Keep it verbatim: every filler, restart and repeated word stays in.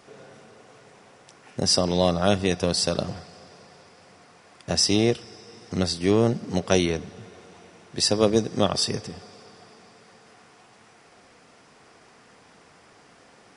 نسأل الله العافية والسلام. أسير مسجون مقيد بسبب معصيته.